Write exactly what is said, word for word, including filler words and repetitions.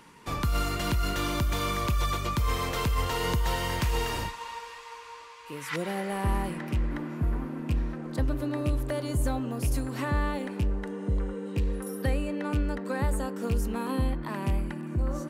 Here's what I like. Jumping from a roof that is almost too high. Laying on the grass, I close my eyes.